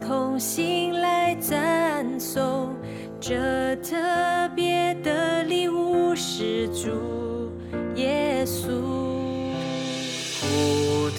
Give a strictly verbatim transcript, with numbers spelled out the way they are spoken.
同心来赞颂，这特别的礼物是主耶稣。普